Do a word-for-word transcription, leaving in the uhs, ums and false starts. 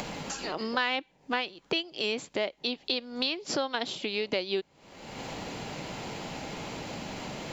My my thing is that if it means so much to you that you